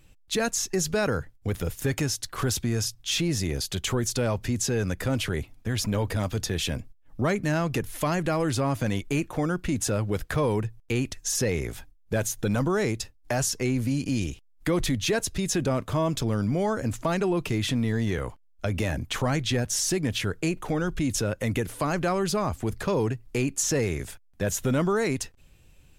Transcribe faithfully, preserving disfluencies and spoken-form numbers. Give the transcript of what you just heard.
Jets is better. With the thickest, crispiest, cheesiest Detroit-style pizza in the country, there's no competition. Right now, get five dollars off any eight-corner pizza with code eight save. That's the number eight, S A V E. Go to jets pizza dot com to learn more and find a location near you. Again, try Jet's signature eight-corner pizza and get five dollars off with code eight save. That's the number eight,